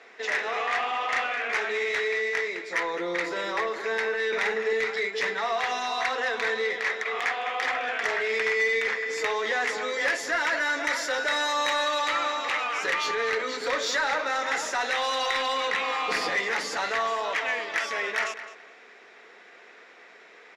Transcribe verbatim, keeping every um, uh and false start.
کنار منی تا روز آخر بندگی، کنار منی منی سایت روی سرم و صدا ذکر روز و شبم السلام حسین السلام.